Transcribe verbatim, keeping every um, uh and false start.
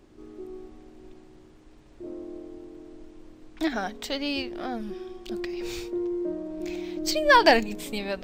Aha, czyli... Um, okej. Okay. Czyli nadal nic nie wiadomo.